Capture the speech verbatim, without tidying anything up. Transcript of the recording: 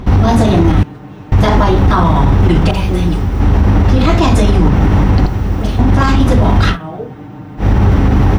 ว่าจะยังไงจะไปต่อหรือแกจะอยู่คือถ้าแกจะอยู่แกต้องกล้าที่จะบอกเขา